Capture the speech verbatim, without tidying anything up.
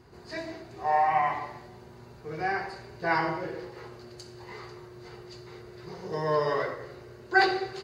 Sit. Ah. Look at that. Down. Good. Break.